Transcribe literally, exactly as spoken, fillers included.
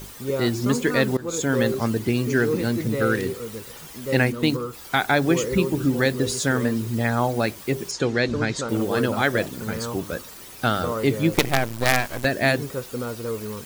yeah, is Mister Edwards' sermon on the danger of the unconverted. The, and I think, I, I wish people who read this sermon now, like, if it's still read in high school, I know I read it in high school, but uh, if you could have that, that adds... You can customize it however you want.